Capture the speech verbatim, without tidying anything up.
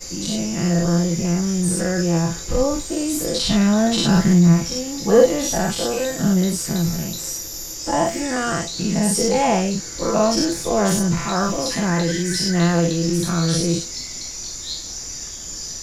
Challenge answer, yeah. We'll face the challenge of connecting with your stepchildren amid siblings. But you're not, because today, we're going to explore some powerful strategies to navigate these conversations.